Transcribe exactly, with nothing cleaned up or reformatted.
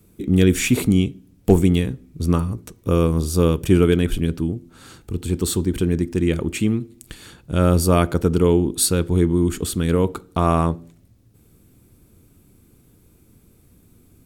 měli všichni povinně znát z přírodovědných předmětů, protože to jsou ty předměty, které já učím. Za katedrou se pohybuju už osmý rok a